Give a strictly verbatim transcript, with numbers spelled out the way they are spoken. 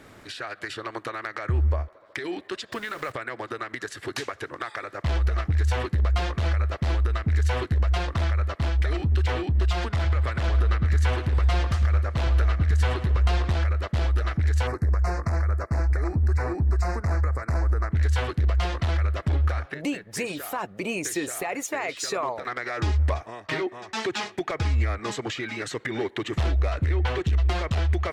Deixa, deixa ela montar na garupa. Que eu tô tipo Nina Bravanel, mandando a mídia se fuder, batendo na cara da p***, mandando a mídia se fuder, batendo na cara da p***, mandando a mídia se fuder, batendo na cara da p***. Que eu tô, eu tô tipo Nina Bravanel, mandando a mídia se fuder, batendo na cara da p***, mandando a mídia se fuder, batendo na cara da p***, mandando a mídia se fuder, batendo na cara da p***. Que eu tô, eu tô tipo Nina Bravanel, mandando a mídia se fuder, batendo na cara da p***. D J Fabrício Satisfaction. Na minha garupa. Eu tô tipo cabrinha, não sou mochilinha, sou piloto de fuga. Eu tô tipo cabrinha.